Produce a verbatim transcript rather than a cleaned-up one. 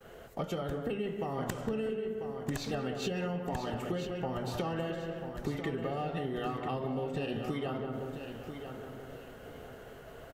Also, as a video, follow on Twitter, subscribe my channel, follow my Twitch, follow on Stardust, please get a bug and you're all the most and tweet out.